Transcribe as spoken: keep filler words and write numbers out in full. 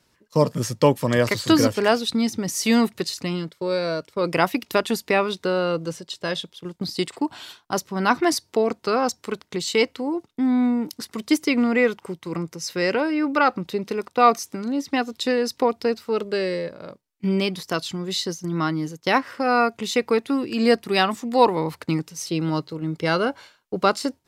хората да са толкова наясно с график. Както забелязваш, ние сме силно впечатлени от твоя, твоя график. Това, че успяваш да, да съчетаеш абсолютно всичко. А споменахме спорта, а според клишето м- спортисти игнорират културната сфера и обратното. Интелектуалците, нали, смятат, че спорта е твърде а, недостатъчно висше занимание за тях. А, клише, което Илия Троянов оборва в книгата си "Моята олимпиада". Обаче